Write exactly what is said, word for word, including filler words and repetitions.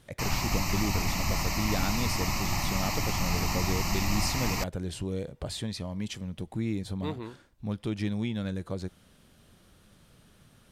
è cresciuto anche lui perché sono passati gli anni e si è riposizionato facendo delle cose bellissime legate alle sue passioni. Siamo amici, è venuto qui, insomma, uh-huh. molto genuino nelle cose.